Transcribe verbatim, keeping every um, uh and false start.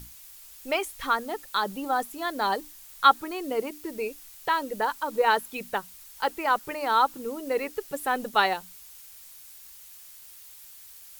ਮੈਂ ਸਥਾਨਕ ਆਦਿਵਾਸੀਆਂ ਨਾਲ ਆਪਣੇ ਨਰਿਤ ਦੇ ਢੰਗ ਦਾ ਅਭਿਆਸ ਕੀਤਾ ਅਤੇ ਆਪਣੇ ਆਪ ਨੂੰ ਨਰਿਤ ਪਸੰਦ ਪਾਇਆ।